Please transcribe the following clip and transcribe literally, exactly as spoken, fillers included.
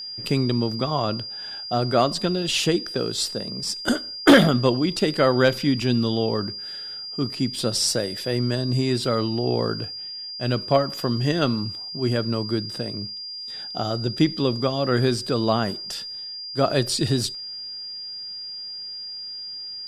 the kingdom of God, uh, God's going to shake those things. But we take our refuge in the Lord who keeps us safe. Amen. He is our Lord. And apart from him, we have no good thing. Uh, the people of God are his delight. God, it's his